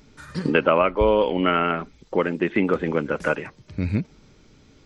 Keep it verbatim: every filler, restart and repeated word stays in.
De tabaco, unas cuarenta y cinco o cincuenta hectáreas. Uh-huh.